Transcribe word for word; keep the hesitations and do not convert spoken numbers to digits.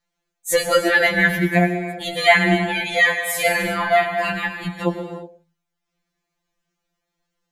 Se encontraba en África, Guinea, Nigeria, Sierra Leona, Ghana y Togo.